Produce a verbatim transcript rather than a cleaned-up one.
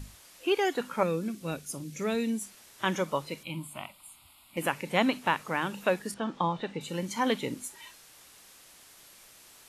Guido de Crone works on drones and robotic insects. His academic background focused on artificial intelligence,